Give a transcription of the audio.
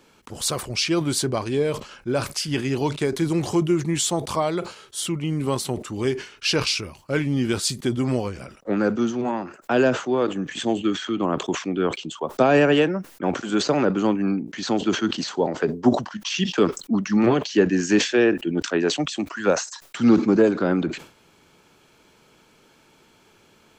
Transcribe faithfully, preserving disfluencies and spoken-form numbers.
Pour s'affranchir de ces barrières, l'artillerie roquette est donc redevenue centrale, souligne Vincent Touré, chercheur à l'Université de Montréal. On a besoin à la fois d'une puissance de feu dans la profondeur qui ne soit pas aérienne, mais en plus de ça, on a besoin d'une puissance de feu qui soit en fait beaucoup plus cheap, ou du moins qui a des effets de neutralisation qui sont plus vastes. Tout notre modèle quand même depuis